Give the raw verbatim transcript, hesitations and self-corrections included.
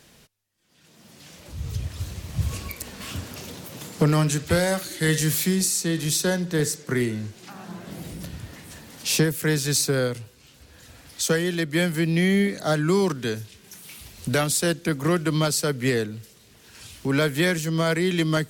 Au nom du Père et du Fils et du Saint-Esprit. Chers frères et sœurs, soyez les bienvenus à Lourdes, dans cette grotte de Massabielle, où la Vierge Marie, l'Immaculée